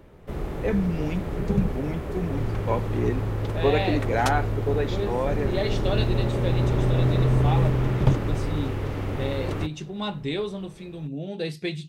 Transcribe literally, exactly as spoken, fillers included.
É muito, muito, muito top ele. É, todo aquele gráfico, toda a história. E a história dele é diferente, a história dele fala, tipo assim, é, tem tipo uma deusa no fim do mundo, a expedi